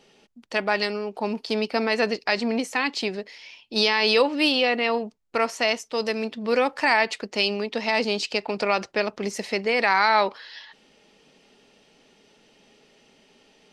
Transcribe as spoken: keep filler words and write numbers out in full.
trabalhando como química mais ad- administrativa. E aí eu via, né, o processo todo é muito burocrático, tem muito reagente que é controlado pela Polícia Federal.